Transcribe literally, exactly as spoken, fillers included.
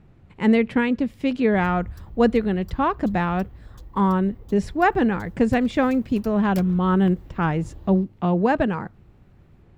And they're trying to figure out what they're going to talk about on this webinar, because I'm showing people how to monetize a, a webinar.